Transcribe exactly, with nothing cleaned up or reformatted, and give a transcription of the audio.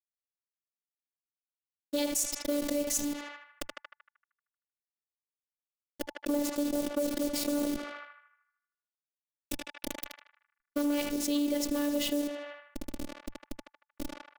Jetzt Redexen. Produktion. Bemerken Sie das Magische.